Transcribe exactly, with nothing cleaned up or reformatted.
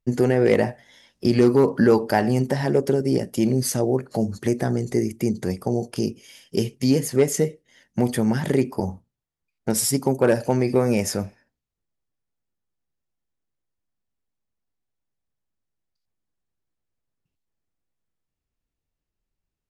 en tu nevera y luego lo calientas al otro día, tiene un sabor completamente distinto. Es como que es diez veces mucho más rico. No sé si concuerdas conmigo en eso.